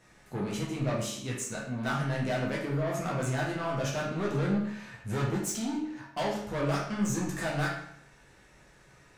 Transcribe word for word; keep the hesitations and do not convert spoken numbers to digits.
Gut, ich hätte ihn, glaube ich, jetzt im Nachhinein gerne weggeworfen, aber sie hat ihn noch und da stand nur drin, Verbitsky, auch Polacken sind Kanak...